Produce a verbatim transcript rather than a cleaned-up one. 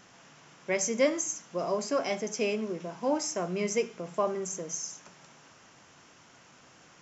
Residents were also entertained with a host of music performances